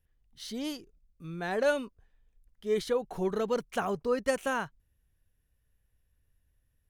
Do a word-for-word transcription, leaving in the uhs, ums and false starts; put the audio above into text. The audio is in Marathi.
शी, मॅडम, केशव खोडरबर चावतोय त्याचा.